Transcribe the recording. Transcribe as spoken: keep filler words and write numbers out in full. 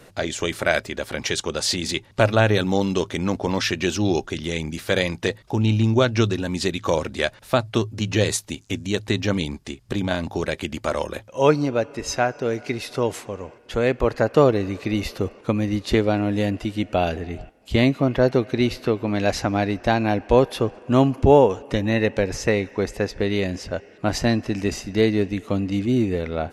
ai suoi frati da Francesco d'Assisi, parlare al mondo che non conosce Gesù o che gli è indifferente con il linguaggio della misericordia, fatto di gesti e di atteggiamenti, prima ancora che di parole. Ogni battezzato è Cristoforo, cioè portatore di Cristo, come dicevano gli antichi padri. Chi ha incontrato Cristo come la Samaritana al pozzo non può tenere per sé questa esperienza, ma sente il desiderio di condividerla